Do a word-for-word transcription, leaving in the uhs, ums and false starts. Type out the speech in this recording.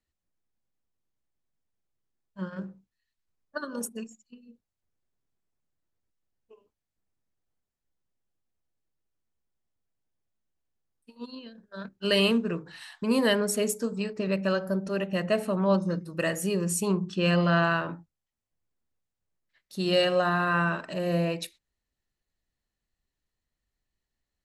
Ah, eu não sei se. Sim, aham. Lembro. Menina, eu não sei se tu viu, teve aquela cantora que é até famosa do Brasil, assim, que ela, que ela, é, tipo,